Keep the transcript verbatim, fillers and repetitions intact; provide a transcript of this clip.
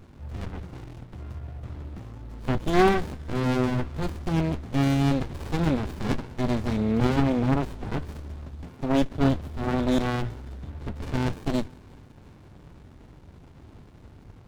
So here we're testing and cylinder set. It is a manual motorsport, three point four liter capacity